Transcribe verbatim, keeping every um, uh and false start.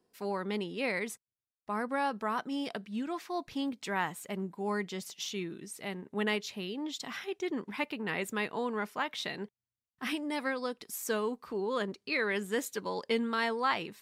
for many years, Barbara brought me a beautiful pink dress and gorgeous shoes, and when I changed, I didn't recognize my own reflection. I never looked so cool and irresistible in my life.